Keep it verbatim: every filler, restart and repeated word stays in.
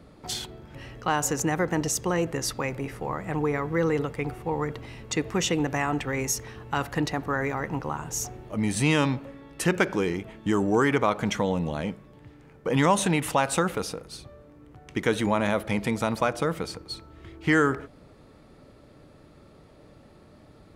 Glass has never been displayed this way before, and we are really looking forward to pushing the boundaries of contemporary art in glass. A museum, typically, you're worried about controlling light, and you also need flat surfaces because you want to have paintings on flat surfaces. Here,